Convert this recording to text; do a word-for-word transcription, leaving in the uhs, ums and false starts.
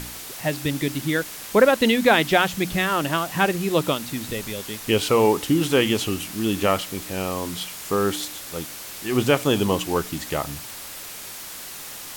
has been good to hear. What about the new guy, Josh McCown? How how did he look on Tuesday, B L G? Yeah, so Tuesday, I guess, was really Josh McCown's first, like, it was definitely the most work he's gotten.